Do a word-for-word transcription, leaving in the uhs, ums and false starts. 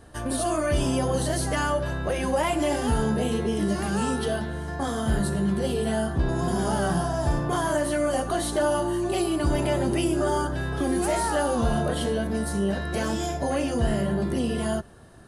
I'm sorry, I was just out. Where you at now, baby? Look, I need ya. My heart's gonna bleed out. Uh, my life's a roller coaster. Yeah, you know I ain't got no beamer. On the Tesla, but you love me till you're down. But where you at? I'ma bleed out.